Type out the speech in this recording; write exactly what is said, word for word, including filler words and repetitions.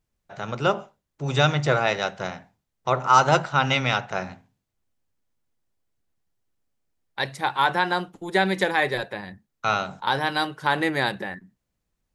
था, मतलब पूजा में चढ़ाया जाता है, और आधा खाने में आता है। अच्छा, आधा नाम पूजा में चढ़ाया जाता है, हाँ। आधा नाम खाने में आता है।